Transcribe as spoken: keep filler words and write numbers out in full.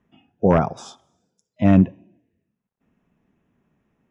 or else. And